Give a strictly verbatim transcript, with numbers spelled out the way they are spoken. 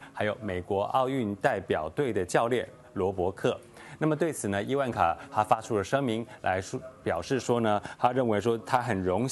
还有美国奥运代表队的教练罗伯克。那么对此呢，伊万卡他发出了声明来说，表示说呢，他认为说他很荣幸。